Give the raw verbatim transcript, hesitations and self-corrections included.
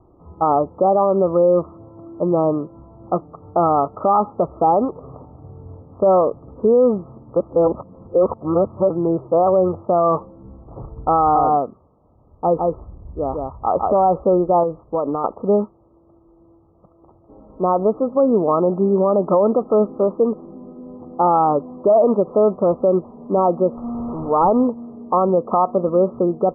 uh, get on the roof, and then uh, cross the fence. So here's the list of me failing. So uh, I, I yeah. yeah. Uh, so I show you guys what not to do. Now this is what you want to do. You want to go into first person, uh, get into third person. Now just run on the top of the roof so you get